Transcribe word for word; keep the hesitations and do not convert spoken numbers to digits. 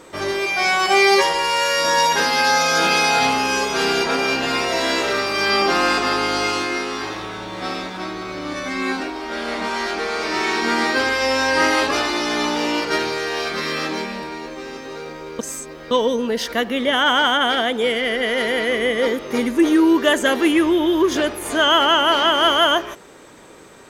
Солнышко глянет, и вьюга завьюжится.